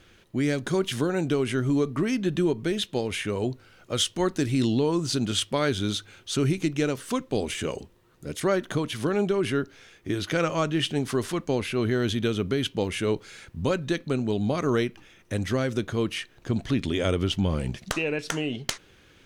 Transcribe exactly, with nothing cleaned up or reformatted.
We have Coach Vernon Dozier, who agreed to do a baseball show, a sport that he loathes and despises, so he could get a football show. That's right, Coach Vernon Dozier is kind of auditioning for a football show here as he does a baseball show. Bud Dickman will moderate and drive the coach completely out of his mind. Yeah, that's me.